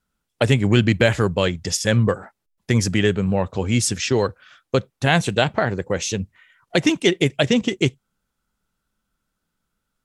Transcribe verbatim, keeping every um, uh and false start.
I think it will be better by December. Things will be a little bit more cohesive, sure. But to answer that part of the question, I think it, it I think it, it